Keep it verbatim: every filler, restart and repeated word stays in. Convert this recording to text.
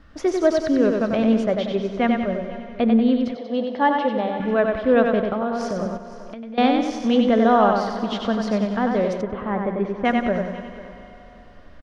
Moses was pure from any such distemper, and lived with countrymen who were pure of it also, and thence made the laws which concerned others that had the distemper.